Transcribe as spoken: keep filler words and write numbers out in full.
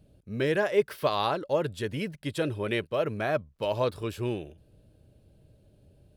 میرا ایک فعال اور جدید کچن ہونے پر میں بہت خوش ہوں۔